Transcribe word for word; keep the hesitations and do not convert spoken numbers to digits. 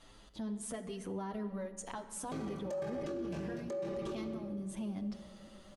John said these latter words outside the door, looking and hurrying with the candle in his hand.